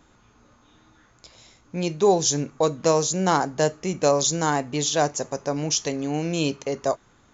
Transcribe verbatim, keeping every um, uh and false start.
не должен от должна да ты должна обижаться потому что не умеет это okko